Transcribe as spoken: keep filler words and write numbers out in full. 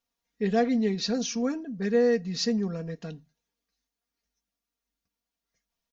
Eragina izan zuen bere diseinu lanetan.